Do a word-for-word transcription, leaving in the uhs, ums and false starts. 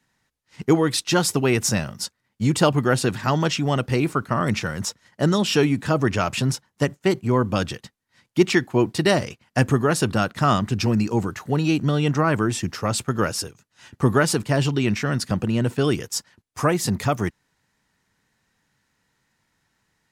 It works just the way it sounds. You tell Progressive how much you want to pay for car insurance, and they'll show you coverage options that fit your budget. Get your quote today at Progressive dot com to join the over twenty-eight million drivers who trust Progressive. Progressive Casualty Insurance Company and Affiliates. Price and coverage.